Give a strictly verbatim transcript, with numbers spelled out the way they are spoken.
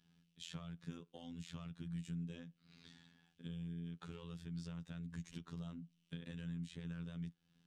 şarkı on şarkı gücünde. Ee, Kral F M'i zaten güçlü kılan e, en önemli şeylerden bir